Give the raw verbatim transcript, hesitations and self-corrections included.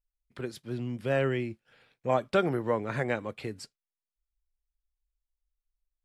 but it's been very, like, don't get me wrong, I hang out with my kids